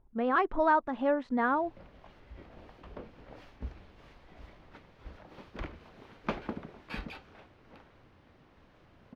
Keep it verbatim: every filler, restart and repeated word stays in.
May I pull out the hairs now?